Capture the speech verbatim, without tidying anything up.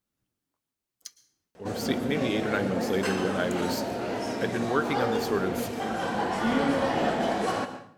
or maybe eight or nine months later, when I was, I'd been working on this sort of